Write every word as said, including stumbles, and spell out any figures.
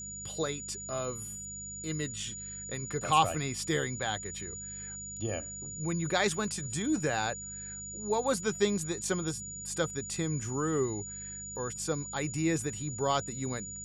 plate of image and cacophony right. staring back at you. Yeah. When you guys went to do that, what was the things that some of the stuff that Tim drew or some ideas that he brought that you went,